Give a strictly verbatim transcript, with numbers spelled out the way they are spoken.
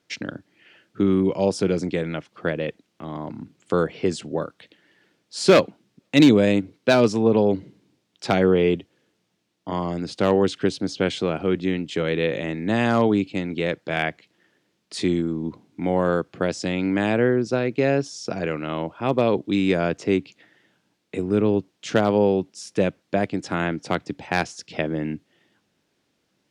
who also doesn't get enough credit um, for his work. So, anyway, that was a little tirade on the Star Wars Christmas special. I hope you enjoyed it. And now we can get back to more pressing matters, I guess. I don't know. How about we uh, take a little travel step back in time, talk to past Kevin.